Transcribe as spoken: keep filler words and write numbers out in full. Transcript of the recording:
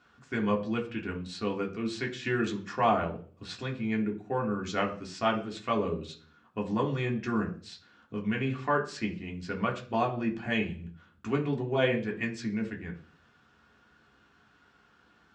them uplifted him so that those six years of trial, of slinking into corners out of the sight of his fellows, of lonely endurance, of many heart-seekings and much bodily pain, dwindled away into insignificance.